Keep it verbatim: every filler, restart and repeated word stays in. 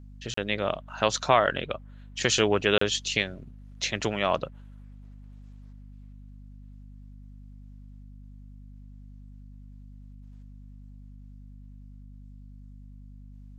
就是那个 healthcare 那个，确实我觉得是挺挺重要的。